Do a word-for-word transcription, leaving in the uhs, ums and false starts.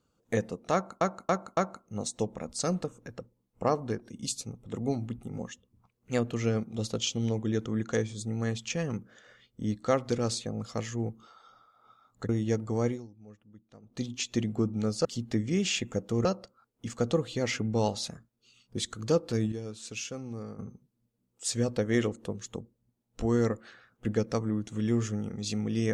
Это так, ак, ак, ак, на сто процентов, это правда, это истина, по-другому быть не может. Я вот уже достаточно много лет увлекаюсь и занимаюсь чаем, и каждый раз я нахожу, как я говорил, может быть, там три-четыре года назад, какие-то вещи, которые и в которых я ошибался. То есть когда-то я совершенно свято верил в том, что пуэр приготавливают вылеживанием в земле,